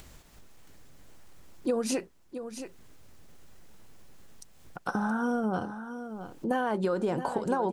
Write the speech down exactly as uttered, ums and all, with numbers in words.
有日有日啊，那有点酷。那我